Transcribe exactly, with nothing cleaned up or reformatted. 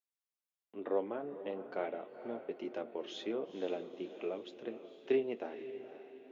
Roman encara una petita porció de l'antic claustre trinitari.